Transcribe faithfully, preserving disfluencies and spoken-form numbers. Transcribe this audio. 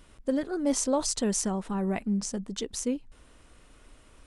"The little miss lost herself, I reckon," said the gypsy.